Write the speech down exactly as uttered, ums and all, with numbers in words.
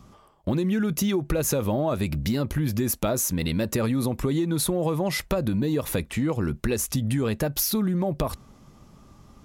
On est mieux loti aux places avant, avec bien plus d'espace, mais les matériaux employés ne sont en revanche pas de meilleure facture, le plastique dur est absolument partout.